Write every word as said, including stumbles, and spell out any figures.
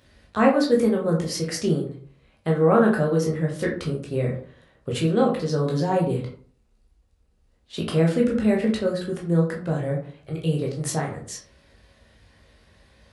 I was within a month of sixteen, and Veronica was in her thirteenth year, but she looked as old as I did. She carefully prepared her toast with milk and butter and ate it in silence.